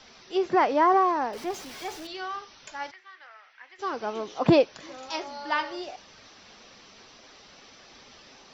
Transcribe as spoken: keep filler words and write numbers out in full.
It's like ya lah, that's that's me lor. Like I just wanna, I just want a government. Okay, as bluntly